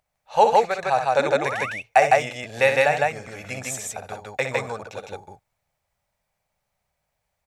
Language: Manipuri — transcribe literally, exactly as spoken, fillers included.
ꯍꯧꯈꯤꯕ ꯊꯥ ꯇꯔꯨꯛꯇꯒꯤ ꯑꯩꯒꯤ ꯂꯦꯟꯂꯥꯏꯟ ꯕꯤꯜ ꯔꯤꯗꯤꯡꯁꯤꯡ ꯑꯗꯨ ꯑꯩꯉꯣꯟꯗ ꯎꯠꯂꯛꯎ꯫